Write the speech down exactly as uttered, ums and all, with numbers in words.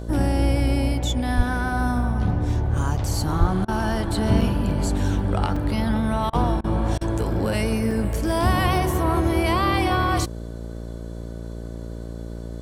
Wage now, hot summer days, rock and roll, the way you play for me.